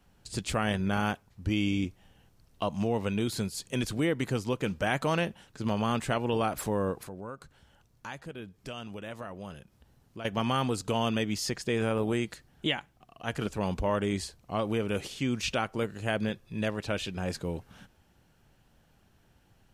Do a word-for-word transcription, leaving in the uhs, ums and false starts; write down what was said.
to try and not be a, more of a nuisance. And it's weird because looking back on it, because my mom traveled a lot for, for work, I could have done whatever I wanted. Like, my mom was gone maybe six days out of the week. Yeah. I could have thrown parties. Uh, we have a huge stock liquor cabinet. Never touched it in high school.